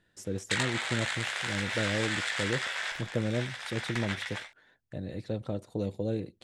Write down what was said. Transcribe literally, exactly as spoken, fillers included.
İster istemez iki bin altmış yani bayağı oldu çıkalı. Muhtemelen hiç açılmamıştır. Yani ekran kartı kolay kolay